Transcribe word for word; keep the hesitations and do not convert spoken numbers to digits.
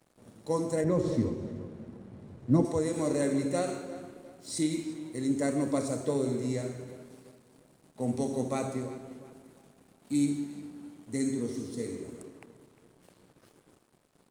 contra el ocio. No podemos rehabilitar si el interno pasa todo el día con poco patio y dentro de su celda.